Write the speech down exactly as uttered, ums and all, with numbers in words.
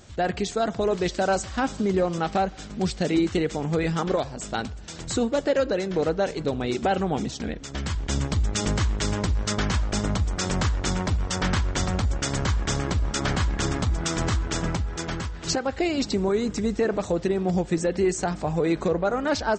در کشور حالا بیشتر از هفت میلیون نفر مشتری تلفن‌های همراه هستند. صحبت را در این باره در ادامه برنامه میشنویم. شبکه اجتماعی توییتر به خاطر محافظت صفحه‌های کاربرانش از